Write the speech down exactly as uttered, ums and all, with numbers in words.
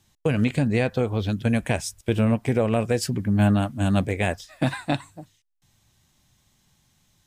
Bueno, mi candidato es José Antonio Cast, pero no quiero hablar de eso porque me van a, me van a pegar.